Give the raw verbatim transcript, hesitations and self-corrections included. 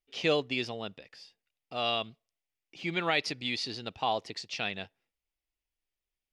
killed these Olympics. Um, human rights abuses in the politics of China.